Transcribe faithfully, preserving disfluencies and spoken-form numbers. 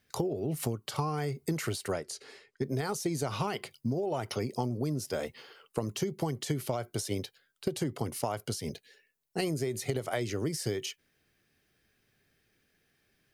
call for Thai interest rates. It now sees a hike, more likely on Wednesday, from two point two five percent to two point five percent. A N Z's Head of Asia Research